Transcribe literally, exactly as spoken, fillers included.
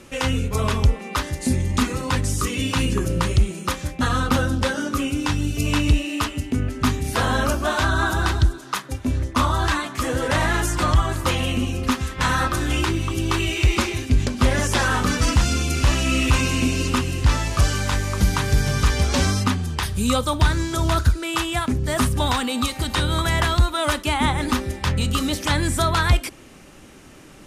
You're the one who woke me up this morning. You could do it over again. You give me strength so I